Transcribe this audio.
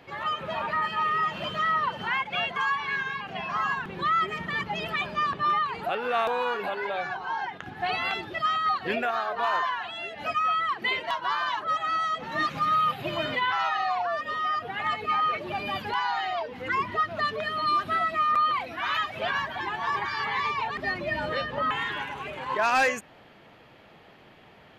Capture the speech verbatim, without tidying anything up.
हल्ला बोल हल्ला जिंदाबाद क्या